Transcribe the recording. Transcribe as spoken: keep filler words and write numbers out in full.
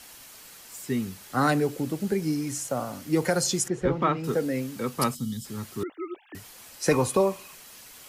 Sim. Ai, meu cu, tô com preguiça. E eu quero assistir Esqueceram eu de faço, Mim também. Eu faço a minha assinatura. Você gostou?